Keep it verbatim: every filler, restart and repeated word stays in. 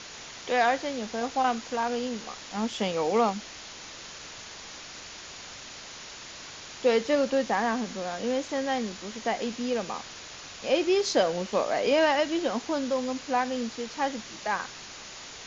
对，而且你会换 plug in 嘛，然后省油了。对，这个对咱俩很重要，因为现在你不是在 A B 了吗？你 A B 省无所谓，因为 A B 省混动跟 plug in 其实差距不大。